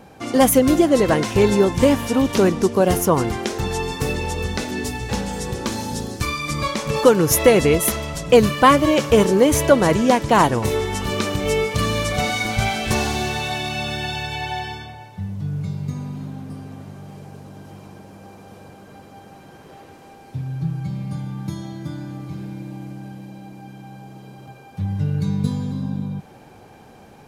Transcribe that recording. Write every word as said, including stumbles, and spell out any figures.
La semilla del Evangelio dé fruto en tu corazón. Con ustedes, el Padre Ernesto María Caro.